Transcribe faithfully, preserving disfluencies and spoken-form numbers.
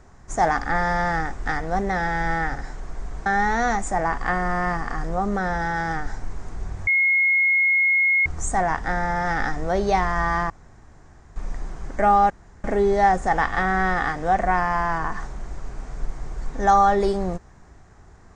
สระอาอ่านว่านามาสระอาอ่านว่ามาสระอาอ่านว่ายารอเรือสระอาอ่านว่าราลอลิง